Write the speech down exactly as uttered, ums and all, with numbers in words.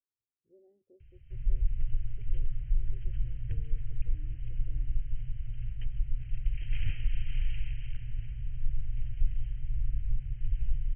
Violent is the sophisticated compositional theory for games of sound.